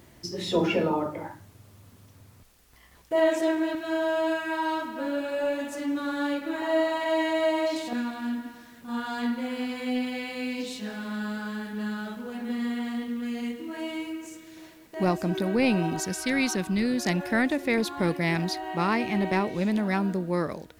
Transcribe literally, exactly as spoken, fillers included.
the social order. There's a river of birds in migration, a nation of women with wings. There's Welcome to Wings, a series of news and current affairs programs by and about women around the world.